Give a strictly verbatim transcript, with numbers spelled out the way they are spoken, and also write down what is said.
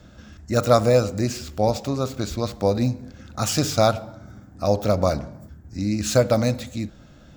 E através desses postos as pessoas podem acessar ao trabalho. E certamente que